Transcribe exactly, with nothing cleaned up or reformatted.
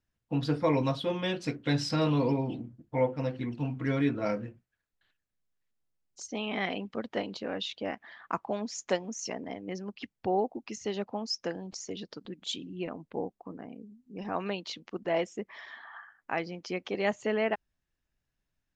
como você falou, na sua mente, você pensando ou colocando aquilo como prioridade. Sim, é importante. Eu acho que é a constância, né? Mesmo que pouco, que seja constante, seja todo dia, um pouco, né? E realmente pudesse, a gente ia querer acelerar.